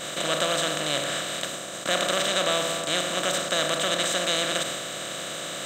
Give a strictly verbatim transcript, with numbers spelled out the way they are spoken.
वातावरण शांत नहीं है। क्या पत्र का भाव ये उत्पन्न कर सकता है? बच्चों की अधिक संख्या ये भी कर